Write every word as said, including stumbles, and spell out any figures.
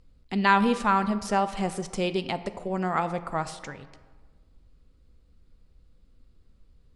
And now he found himself hesitating at the corner of a cross street.